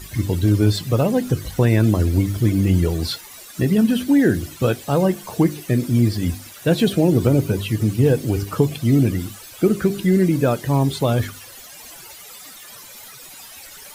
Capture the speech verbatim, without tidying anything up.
people do this, but I like to plan my weekly meals. Maybe I'm just weird, but I like quick and easy. That's just one of the benefits you can get with CookUnity. Go to cookunity dot com slash